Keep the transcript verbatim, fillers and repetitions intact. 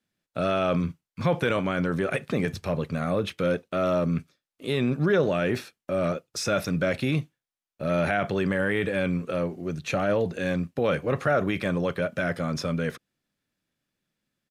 Um, hope they don't mind the reveal. I think it's public knowledge, but um, in real life, uh, Seth and Becky, uh, happily married and uh, with a child. And boy, what a proud weekend to look at, back on someday.